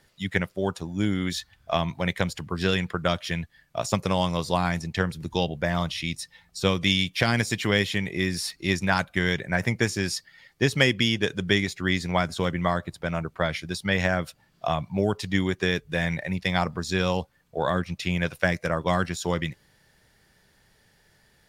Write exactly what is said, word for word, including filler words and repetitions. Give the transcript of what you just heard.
you can afford to lose um, when it comes to Brazilian production, uh, something along those lines in terms of the global balance sheets. So the China situation is is not good. And I think this is this may be the, the biggest reason why the soybean market's been under pressure. This may have um, more to do with it than anything out of Brazil or Argentina, the fact that our largest soybean